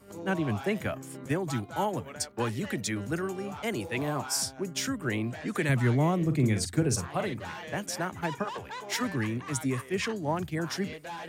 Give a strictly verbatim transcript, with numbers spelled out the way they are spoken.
not even think of. They'll do all of it, while you could do literally anything else. With TruGreen, you could have your lawn looking as good as a putting green. That's not hyperbole. TruGreen is the official lawn care treatment